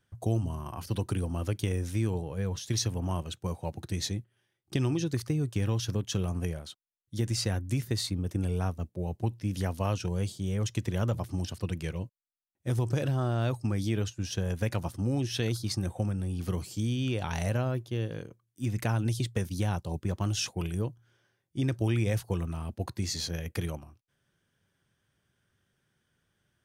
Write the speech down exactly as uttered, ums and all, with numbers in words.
ακόμα αυτό το κρύωμα εδώ και δύο έως τρεις εβδομάδες που έχω αποκτήσει και νομίζω ότι φταίει ο καιρός εδώ της Ολλανδίας. Γιατί σε αντίθεση με την Ελλάδα που από ό,τι διαβάζω έχει έως και τριάντα βαθμούς αυτόν τον καιρό, εδώ πέρα έχουμε γύρω στους δέκα βαθμούς, έχει συνεχόμενη βροχή, αέρα και ειδικά αν έχεις παιδιά τα οποία πάνε στο σχολείο, είναι πολύ εύκολο να αποκτήσεις κρύωμα.